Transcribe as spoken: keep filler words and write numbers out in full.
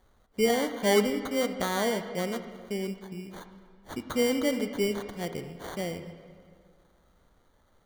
Here, holding to a bar of one of the sandwiches, she turned on the dish pattern, saying,